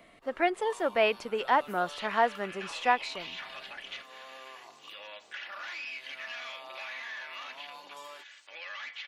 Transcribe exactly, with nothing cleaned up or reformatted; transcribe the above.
The princess obeyed to the utmost her husband's instruction.